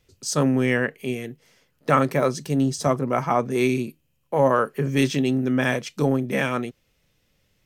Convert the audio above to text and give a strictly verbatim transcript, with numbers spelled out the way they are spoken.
somewhere, and Don Callis Kenny's talking about how they are envisioning the match going down.